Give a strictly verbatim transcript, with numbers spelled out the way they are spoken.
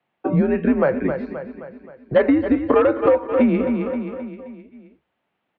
unitary matrix. That is the product of A